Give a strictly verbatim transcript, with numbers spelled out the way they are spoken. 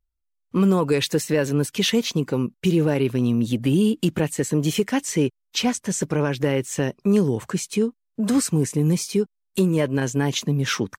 Многое, что связано с кишечником, перевариванием еды и процессом дефекации, часто сопровождается неловкостью, двусмысленностью и неоднозначными шутками.